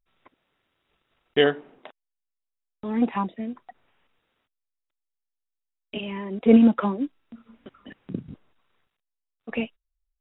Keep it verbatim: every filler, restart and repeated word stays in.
Here. Lauren Thompson. And Denny McComb. Okay.